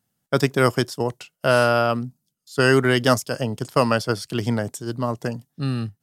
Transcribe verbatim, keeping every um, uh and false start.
Jag tyckte det var skitsvårt. Uh, så jag gjorde det ganska enkelt för mig så jag skulle hinna i tid med allting. Mm.